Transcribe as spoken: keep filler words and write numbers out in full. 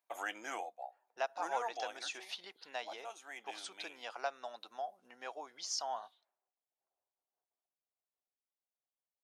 La parole est à Monsieur Philippe Naillet pour soutenir l'amendement numéro huit cent un.